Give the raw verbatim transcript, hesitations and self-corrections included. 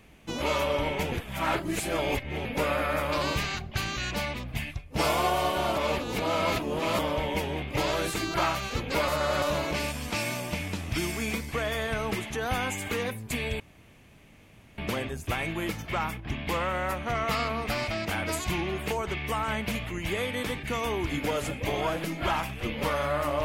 Whoa, how we show the world. Whoa, whoa, whoa, boys who rock the world. Louis Braille was just fifteen when his language rocked the world. At a school for the blind, he created a code. He was a boy who rocked the world.